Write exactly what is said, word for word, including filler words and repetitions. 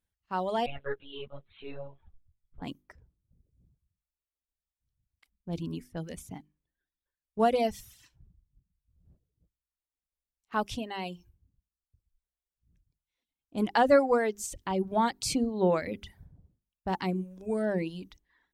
How will I ever be able to blank? Letting you fill this in. What if, how can I, in other words, I want to, Lord, but I'm worried